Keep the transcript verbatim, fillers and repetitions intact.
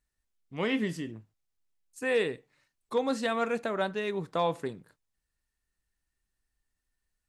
Muy difícil. C. ¿Cómo se llama el restaurante de Gustavo Fring?